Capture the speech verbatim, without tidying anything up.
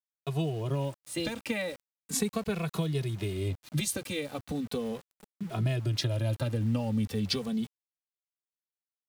lavoro, sì. Perché sei qua per raccogliere idee, visto che appunto a Melbourne c'è la realtà del Nomite, i giovani